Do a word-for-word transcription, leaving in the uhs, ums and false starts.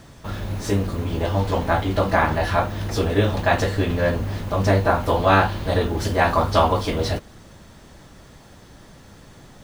ซึ่งคุณมีในห้องตรงตามที่ต้องการนะครับส่วนในเรื่องของการจะคืนเงินต้องแจ้งตามตรงว่าในระบุสัญญาก่อนจองก็เขียนไว้ชัด